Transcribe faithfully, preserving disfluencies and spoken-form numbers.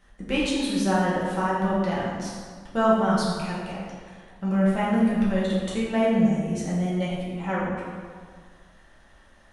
The Beechams resided at Five Bob Downs, twelve miles from Kattegat, and were a family composed of two maiden ladies and their nephew Harold.